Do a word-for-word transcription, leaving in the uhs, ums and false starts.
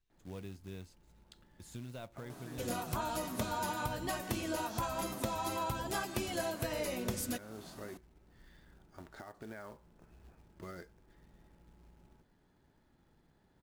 What is this? As soon as I pray for this, it's like I'm copping out, but